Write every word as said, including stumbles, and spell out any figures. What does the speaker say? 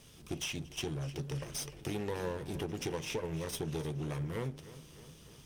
cât și celelalte terase. Prin introducerea și a unui astfel de regulament,